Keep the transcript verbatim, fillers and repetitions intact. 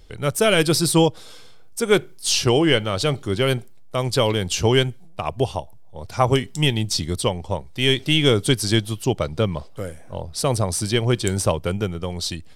那再来就是说，这个球员啊，像葛教练当教练，球员打不好哦，他会面临几个状况。第一，第一个最直接就坐板凳嘛，对哦，上场时间会减少等等的东西。